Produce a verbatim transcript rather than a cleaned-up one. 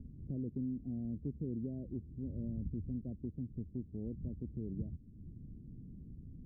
था, लेकिन आ, कुछ एरिया इस ट्यूशन का ट्यूशन फिफ्टी फोर का कुछ एरिया